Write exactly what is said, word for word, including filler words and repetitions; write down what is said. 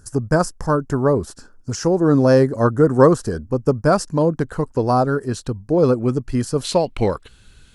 is the best part to roast. The shoulder and leg are good roasted, but the best mode to cook the latter is to boil it with a piece of salt pork.